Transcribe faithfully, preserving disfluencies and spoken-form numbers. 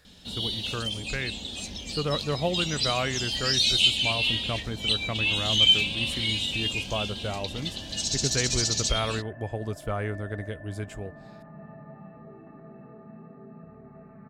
to what you currently paid. So they're, they're holding their value. There's various business models from companies that are coming around that they're leasing these vehicles by the thousands because they believe that the battery will, will hold its value and they're going to get residual.